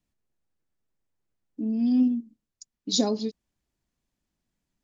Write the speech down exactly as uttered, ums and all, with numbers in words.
Hum, já ouvi.